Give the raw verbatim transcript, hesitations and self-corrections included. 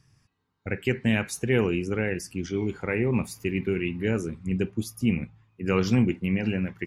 Ракетные обстрелы израильских жилых районов с территории Газы недопустимы и должны быть немедленно прекратены.